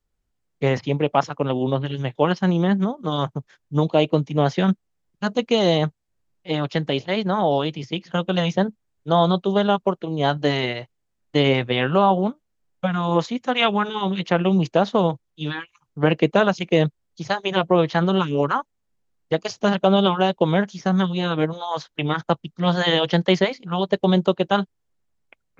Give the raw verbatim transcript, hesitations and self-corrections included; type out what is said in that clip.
que siempre pasa con algunos de los mejores animes, ¿no? No, nunca hay continuación. Fíjate que eh, ochenta y seis, ¿no? O ochenta y seis, creo que le dicen. No, no tuve la oportunidad de, de verlo aún, pero sí estaría bueno echarle un vistazo y ver, ver qué tal. Así que quizás, mira, aprovechando la hora, ya que se está acercando la hora de comer, quizás me voy a ver unos primeros capítulos de ochenta y seis y luego te comento qué tal.